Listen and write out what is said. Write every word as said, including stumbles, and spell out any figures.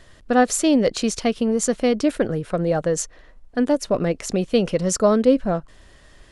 But I've seen that she's taking this affair differently from the others, and that's what makes me think it has gone deeper.